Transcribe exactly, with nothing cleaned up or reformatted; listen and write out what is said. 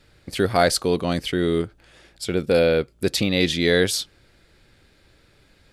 through high school, going through sort of the, the teenage years?